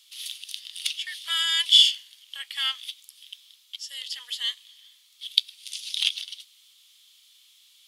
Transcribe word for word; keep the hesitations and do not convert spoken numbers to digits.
shirt punch dot com. Save ten percent.